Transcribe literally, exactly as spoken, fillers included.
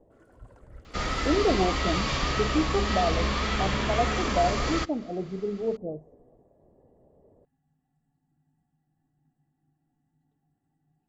In the voting, the secret ballots are collected directly from eligible voters.